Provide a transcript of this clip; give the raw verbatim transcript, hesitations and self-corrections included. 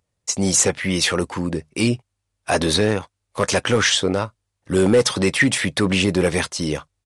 Smith s'appuyait sur le coude et, à deux heures, quand la cloche sonna, le maître d'études fut obligé de l'avertir.